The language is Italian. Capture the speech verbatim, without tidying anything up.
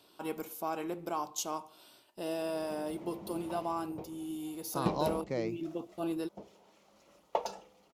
per fare le braccia, eh, i bottoni davanti, che Ah, sarebbero ok. i bottoni del